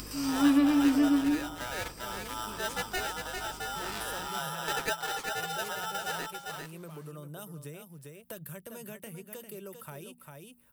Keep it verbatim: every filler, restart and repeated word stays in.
में बुढ़नो न हुजे त घट में घट हिक केलो खाई खाई